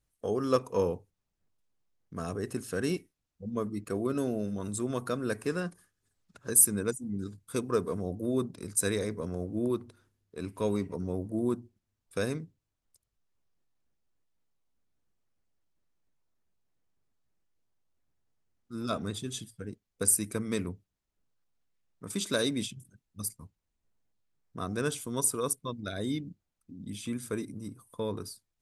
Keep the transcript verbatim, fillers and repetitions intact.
اقول لك اه، مع بقية الفريق هما بيكونوا منظومة كاملة كده. تحس ان لازم الخبرة يبقى موجود، السريع يبقى موجود، القوي يبقى موجود. فاهم؟ لا، ما يشيلش الفريق بس يكملوا. مفيش لعيب يشيل فريق اصلا. ما عندناش في مصر اصلا لعيب يشيل فريق دي خالص.